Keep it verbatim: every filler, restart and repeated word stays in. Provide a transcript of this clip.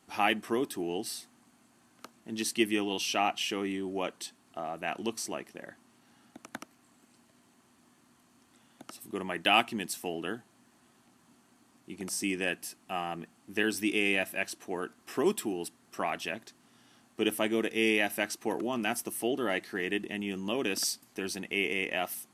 hide Pro Tools and just give you a little shot, show you what uh, that looks like there. So if we go to my Documents folder, you can see that um, there's the A A F Export Pro Tools project. But if I go to A A F Export one, that's the folder I created, and you'll notice there's an A A F